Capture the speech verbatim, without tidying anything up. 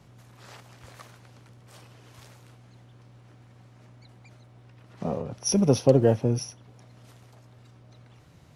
Oh, let's see what this photograph is.